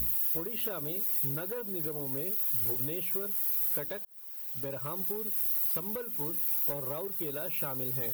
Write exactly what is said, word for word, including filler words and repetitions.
ओडिशा में नगर निगमों में भुवनेश्वर, कटक, बेरहामपुर, संबलपुर और राउरकेला शामिल हैं।